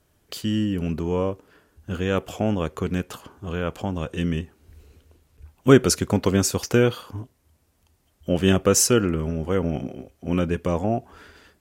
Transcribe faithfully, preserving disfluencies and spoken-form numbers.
qui on doit réapprendre à connaître, réapprendre à aimer. Oui, parce que quand on vient sur Terre, on vient pas seul. En vrai, on, on a des parents,